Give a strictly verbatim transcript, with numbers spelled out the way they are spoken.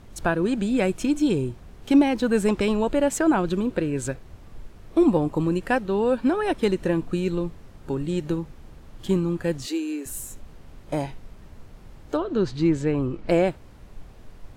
Para o E B I T D A, que mede o desempenho operacional de uma empresa. Um bom comunicador não é aquele tranquilo, polido, que nunca diz é. Todos dizem é.